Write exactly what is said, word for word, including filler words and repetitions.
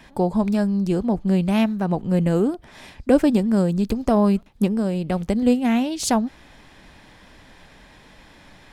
cuộc hôn nhân giữa một người nam và một người nữ. Đối với những người như chúng tôi, những người đồng tính luyến ái sống